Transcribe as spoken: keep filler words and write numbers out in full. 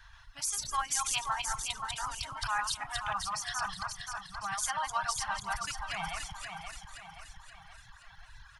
Missus Boyce came out to throw two cards from her daughter's house, while Stella watched her with quick breath.